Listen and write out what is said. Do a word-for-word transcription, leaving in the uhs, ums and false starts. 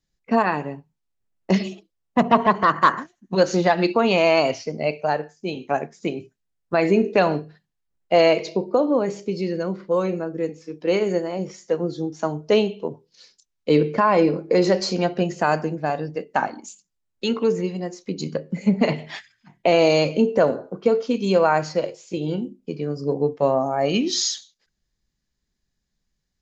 Cara, você já me conhece, né? Claro que sim, claro que sim. Mas então, é, tipo, como esse pedido não foi uma grande surpresa, né? Estamos juntos há um tempo, eu e Caio, eu já tinha pensado em vários detalhes, inclusive na despedida. É, então, o que eu queria, eu acho, é sim, queria uns Google Boys.